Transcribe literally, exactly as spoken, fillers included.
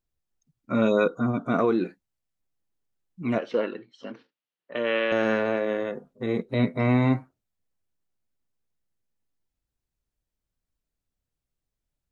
آه آه آه، أقول لك. لا، سهلة دي، استنى. آه آه آه آه.